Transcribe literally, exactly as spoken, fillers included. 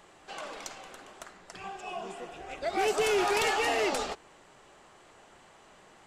Ready, ready!